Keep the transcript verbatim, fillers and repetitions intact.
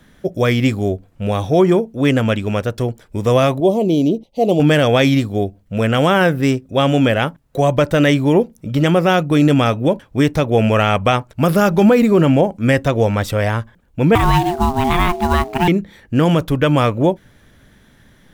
wa irigu. Mwaho uyu wina marigo matatu. Thutha waguo hanini hena mumera wa irigu mwena wa thi wa mumera kwambata na iguru nginya mathango-ini maguo witagwo muramba. Mathango ma irigu namo metagwo macoya. Mumera wa irigu wina rangi wa green no matunda maguo